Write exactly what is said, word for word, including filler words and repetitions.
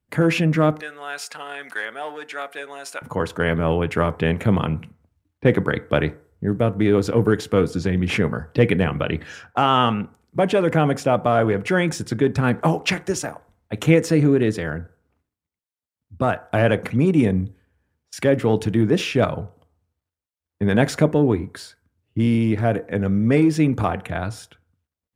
Kirshen dropped in last time. Graham Elwood dropped in last time. Of course, Graham Elwood dropped in. Come on. Take a break, buddy. You're about to be as overexposed as Amy Schumer. Take it down, buddy. Um, a bunch of other comics stop by. We have drinks. It's a good time. Oh, check this out. I can't say who it is, Aaron. But I had a comedian scheduled to do this show in the next couple of weeks. He had an amazing podcast.